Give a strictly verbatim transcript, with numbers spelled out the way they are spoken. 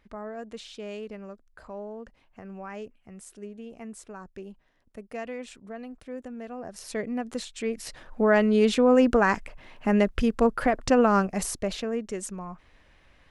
borrowed the shade and looked cold and white and sleety and sloppy. The gutters running through the middle of certain of the streets were unusually black, and the people crept along especially dismal.